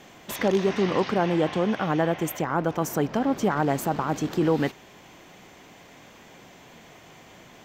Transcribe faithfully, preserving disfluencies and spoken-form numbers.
عسكرية أوكرانية أعلنت استعادة السيطرة على سبعة كيلومتر